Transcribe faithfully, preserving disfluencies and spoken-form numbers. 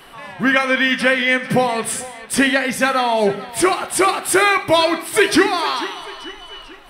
We got the D J Impulse, T A Z O, Turbo Zika.